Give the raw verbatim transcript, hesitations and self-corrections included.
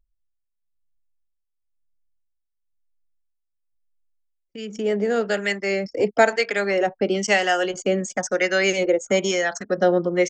Sí, sí, entiendo totalmente. Es, es parte, creo que, de la experiencia de la adolescencia, sobre todo, y de crecer y de darse cuenta de un montón de